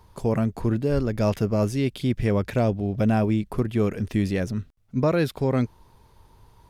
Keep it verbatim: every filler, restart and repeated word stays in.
کۆڕەن کووردە لە گاڵتەبازیەکی پێوەکراو بوو بە ناوی کوردیۆر ئەنتوزیازم. بەڕێز کۆڕەن